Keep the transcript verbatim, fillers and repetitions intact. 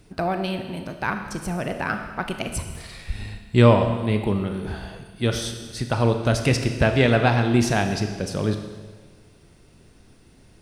tuon, niin, niin tota, sitten se hoidetaan vakiteitse. Joo, niin kun, jos sitä haluttaisiin keskittää vielä vähän lisää, niin sitten se olisi